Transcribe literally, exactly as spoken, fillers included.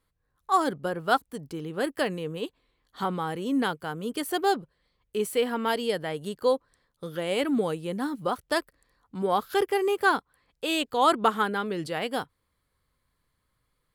اور بروقت ڈیلیور کرنے میں ہماری ناکامی کے سبب اسے ہماری ادائیگی کو غیر معینہ وقت تک مؤخر کرنے کا ایک اور بہانہ مل جائے گا۔